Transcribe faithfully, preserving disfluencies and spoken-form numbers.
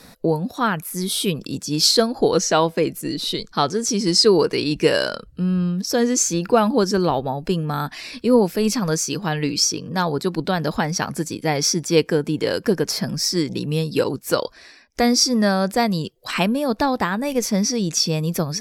文化资讯以及生活消费资讯。好，这其实是我的一个嗯，算是习惯或者是老毛病吗？因为我非常的喜欢旅行，那我就不断的幻想自己在世界各地的各个城市里面游走。但是呢，在你还没有到达那个城市以前，你总是